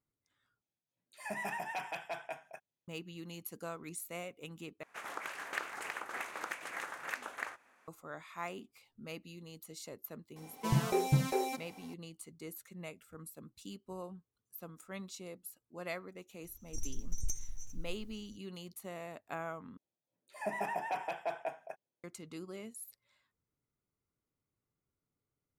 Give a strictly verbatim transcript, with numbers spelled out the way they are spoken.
Maybe you need to go reset and get back. Go for a hike. Maybe you need to shut some things down. Maybe you need to disconnect from some people, some friendships, whatever the case may be. Maybe you need to um your to-do list.